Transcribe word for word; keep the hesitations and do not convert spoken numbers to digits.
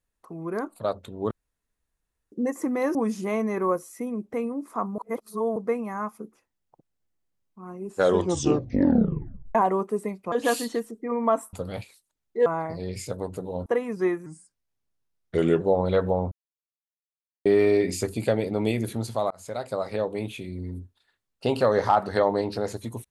Fratura. fratura. Nesse mesmo gênero, assim, tem um famoso Ben Affleck. Ah, esse Garoto jogador. Garoto exemplar. Eu já assisti esse filme umas Também. Esse é muito bom. três vezes. Ele é bom, ele é bom. E você fica me- no meio do filme, você fala, será que ela realmente. Quem que é o errado realmente, né? Você fica